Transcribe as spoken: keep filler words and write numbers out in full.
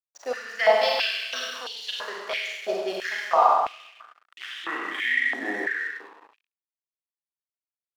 Ce que vous avez écrit sur ce texte était très fort.